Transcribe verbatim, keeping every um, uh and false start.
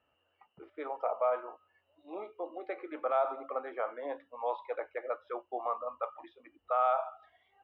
Eu fiz um trabalho muito, muito equilibrado de planejamento, com o nosso, que era, que era o seu comandante da Polícia Militar,